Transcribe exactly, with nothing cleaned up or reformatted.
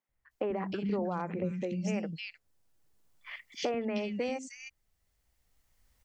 era robarle ese dinero. En ese